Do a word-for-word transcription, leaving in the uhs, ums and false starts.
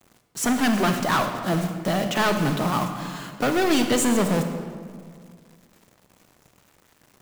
sometimes left out of the child's mental health. But really, this is a whole